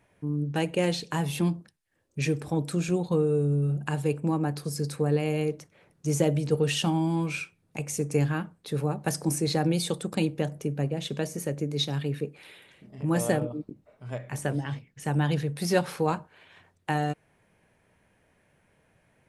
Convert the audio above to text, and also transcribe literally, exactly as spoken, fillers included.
Bagage avion, je prends toujours euh, avec moi ma trousse de toilette, des habits de rechange, et cetera. Tu vois, parce qu'on ne sait jamais, surtout quand ils perdent tes bagages. Je sais pas si ça t'est déjà arrivé. Moi, ça, m- Euh, ouais. ah, ça m'arrive, ça m'est arrivé plusieurs fois.